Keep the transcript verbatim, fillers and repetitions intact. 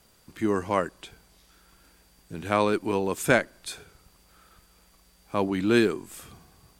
a pure heart, and how it will affect how we live